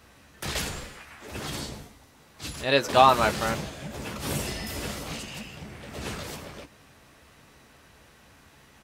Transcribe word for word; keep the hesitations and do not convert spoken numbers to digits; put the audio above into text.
It is gone, my friend.